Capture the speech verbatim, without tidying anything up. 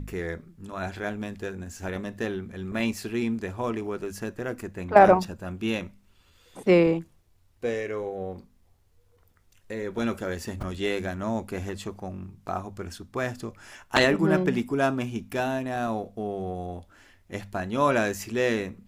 que no es realmente necesariamente el, el mainstream de Hollywood, etcétera, que te Claro, engancha también. sí, Pero eh, bueno, que a veces no llega, ¿no? Que es hecho con bajo presupuesto. ¿Hay alguna ujú. película mexicana o, o española, decirle,